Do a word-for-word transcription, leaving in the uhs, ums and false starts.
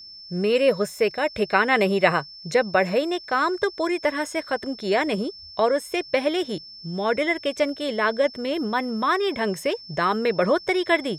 मेरे गुस्से का ठिकाना नहीं रहा जब बढ़ई ने काम तो पूरी तरह से खत्म किया नहीं और उससे पहले ही मॉड्यूलर किचन की लागत में मनमाने ढंग से दाम में बढ़ोतरी कर दी।